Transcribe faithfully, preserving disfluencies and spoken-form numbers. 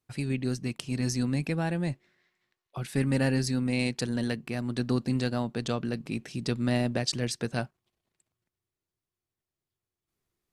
काफ़ी वीडियोस देखी रिज्यूमे के बारे में। और फिर मेरा रिज्यूमे चलने लग गया, मुझे दो तीन जगहों पे जॉब लग गई थी जब मैं बैचलर्स पे था।